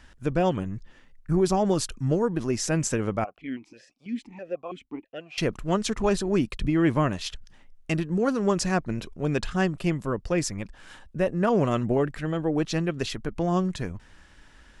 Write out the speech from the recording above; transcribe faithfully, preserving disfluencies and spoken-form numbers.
The bellman, who was almost morbidly sensitive about appearances, used to have the bowsprit unshipped once or twice a week to be revarnished, and it more than once happened, when the time came for replacing it, that no one on board could remember which end of the ship it belonged to.